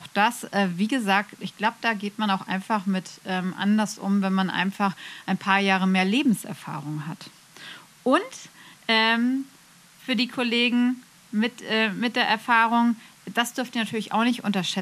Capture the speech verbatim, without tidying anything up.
Das, äh, wie gesagt, ich glaube, da geht man auch einfach mit ähm, anders um, wenn man einfach ein paar Jahre mehr Lebenserfahrung hat. Und ähm, für die Kollegen mit, äh, mit der Erfahrung, das dürft ihr natürlich auch nicht unterschätzen.